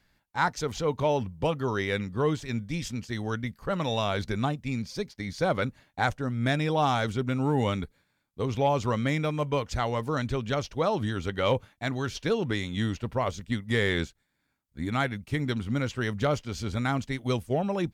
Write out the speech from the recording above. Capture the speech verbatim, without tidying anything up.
Acts of so-called buggery and gross indecency were decriminalized in nineteen sixty-seven after many lives had been ruined. Those laws remained on the books, however, until just twelve years ago and were still being used to prosecute gays. The United Kingdom's Ministry of Justice has announced it will formally